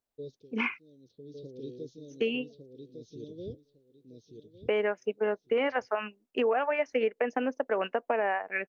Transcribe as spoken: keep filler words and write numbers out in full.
Es uno de mis hobbies favoritos, uno de mis Sí, hobbies favoritos. Si no veo, no sirve. pero sí, pero tienes razón. Igual voy a seguir pensando esta pregunta para regresar